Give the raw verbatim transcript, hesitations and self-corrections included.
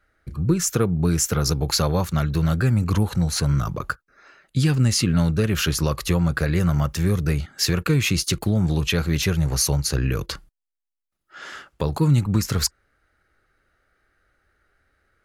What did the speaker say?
Быстро-быстро забуксовав на льду ногами, грохнулся на бок, явно сильно ударившись локтем и коленом о твердый, сверкающий стеклом в лучах вечернего солнца лед. Полковник быстро вскочил.